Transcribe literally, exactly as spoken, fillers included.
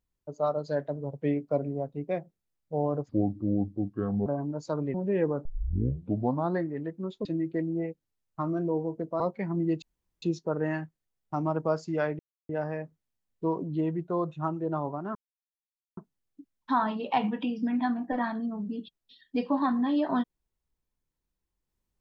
सारा सेटअप घर पे ही कर लिया, ठीक है। और फोटो वोटो कैमरा कैमरा सब ले, मुझे ये बता तो बना लेंगे, लेकिन उसको बचने के लिए हमें लोगों के पास कि हम ये चीज कर रहे हैं, हमारे पास ये आइडिया है, तो ये भी तो ध्यान देना होगा ना। हाँ, ये एडवर्टीजमेंट हमें करानी होगी। देखो हम ना ये